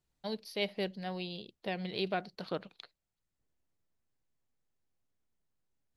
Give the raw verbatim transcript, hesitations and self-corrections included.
ناوي تسافر؟ ناوي تعمل ايه بعد التخرج؟